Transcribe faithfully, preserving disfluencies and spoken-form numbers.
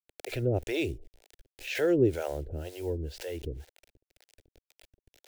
It cannot be. Surely, Valentine, you are mistaken.